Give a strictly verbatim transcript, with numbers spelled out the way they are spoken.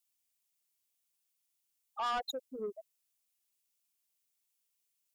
Aa çok iyi.